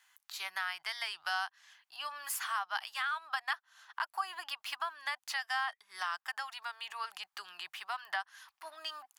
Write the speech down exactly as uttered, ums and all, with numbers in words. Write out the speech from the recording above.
ꯆꯦꯟꯅꯥꯏꯗ ꯂꯩꯕ ꯌꯨꯝ ꯁꯥꯕ ꯑꯌꯥꯝꯕꯅ ꯑꯀꯣꯏꯕꯒꯤ ꯐꯤꯕꯝ ꯅꯠꯇ꯭ꯔꯒ ꯂꯥꯛꯀꯗꯧꯔꯤꯕ ꯃꯤꯔꯣꯜꯒꯤ ꯇꯨꯡꯒꯤ ꯐꯤꯕꯝꯗ ꯄꯨꯛꯅꯤꯡ